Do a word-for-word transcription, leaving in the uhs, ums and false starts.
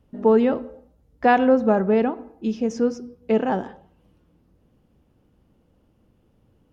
Podio, Carlos Barbero y Jesús Herrada.